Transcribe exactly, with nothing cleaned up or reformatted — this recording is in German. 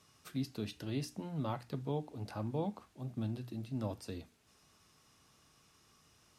fließt durch Dresden, Magdeburg und Hamburg und mündet in die Nordsee.